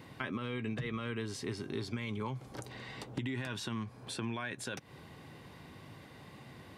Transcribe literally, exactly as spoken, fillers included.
Night mode and day mode is, is, is manual. You do have some, some lights up